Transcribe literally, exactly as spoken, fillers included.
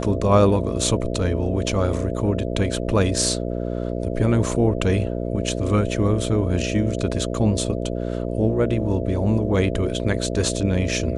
The dialogue at the supper table, which I have recorded, takes place. The pianoforte, which the virtuoso has used at his concert, already will be on the way to its next destination.